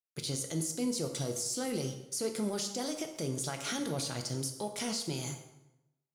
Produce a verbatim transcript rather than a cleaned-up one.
Brushes and spins your clothes slowly so it can wash delicate things like hand wash items or cashmere.